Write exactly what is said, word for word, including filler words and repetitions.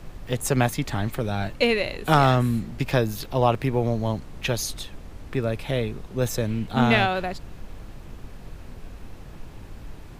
it's a messy time for that. It is. Um, yes. Because a lot of people won't, won't just be like, hey, listen. Uh, no, that's